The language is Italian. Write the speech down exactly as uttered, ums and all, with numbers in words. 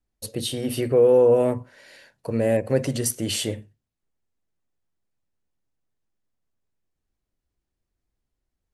specifico, come, come ti gestisci?